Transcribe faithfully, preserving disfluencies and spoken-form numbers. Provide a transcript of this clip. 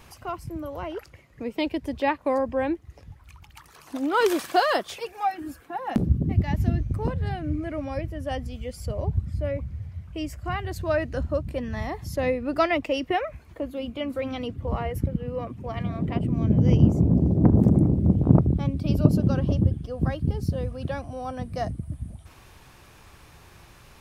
It's casting the wake. We think it's a jack or a brim. Moses perch! Big Moses perch. Hey guys, so we caught um, little Moses as you just saw. So he's kind of swallowed the hook in there. So we're going to keep him because we didn't bring any pliers because we weren't planning on catching one of these. And he's also got a heap of gill rakers, so we don't want to get